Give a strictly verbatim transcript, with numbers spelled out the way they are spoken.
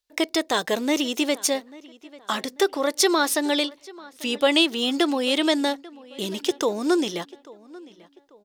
Market തകർന്ന രീതി വെച്ച് അടുത്ത കുറച്ച് മാസങ്ങളിൽ വിപണി വീണ്ടും ഉയരുമെന്ന് എനിക്ക് തോന്നുന്നില്ല.